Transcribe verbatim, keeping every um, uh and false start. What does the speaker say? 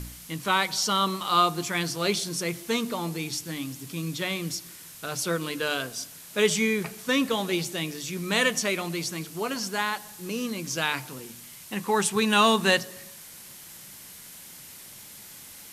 In fact, some of the translations say, think on these things. The King James uh, certainly does. But as you think on these things, as you meditate on these things, what does that mean exactly? And of course, we know that